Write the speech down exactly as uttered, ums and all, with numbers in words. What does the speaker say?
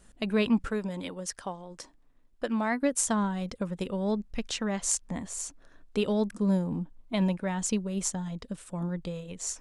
A great improvement it was called. But Margaret sighed over the old picturesqueness, the old gloom, and the grassy wayside of former days.